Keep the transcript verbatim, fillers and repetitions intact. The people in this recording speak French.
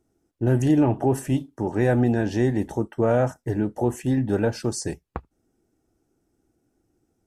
La ville en profite pour réaménager les trottoirs et le profil de la chaussée.